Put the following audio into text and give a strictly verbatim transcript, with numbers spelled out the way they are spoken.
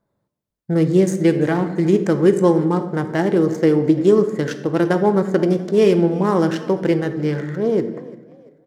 Но если граф Лито вызвал маг нотариуса и убедился, что в родовом особняке ему мало что принадлежит,